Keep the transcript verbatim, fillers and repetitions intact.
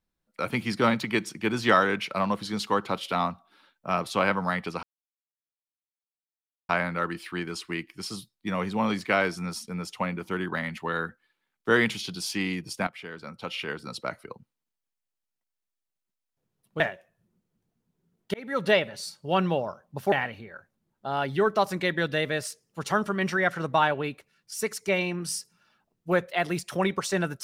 I think he's going to get get his yardage. I don't know if he's going to score a touchdown. Uh, so I have him ranked as a high end R B three this week. This is, you know, he's one of these guys in this in this twenty to thirty range where very interested to see the snap shares and the touch shares in this backfield. Okay. Gabriel Davis, one more before we're out of here. Uh, your thoughts on Gabriel Davis? Returned from injury after the bye week, six games with at least twenty percent of the